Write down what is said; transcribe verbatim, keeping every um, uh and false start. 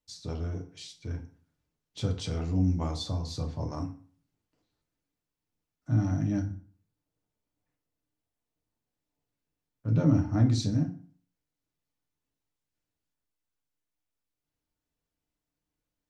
dansları işte cha-cha, rumba, salsa falan. Ha, yani, öyle mi? Hangisini?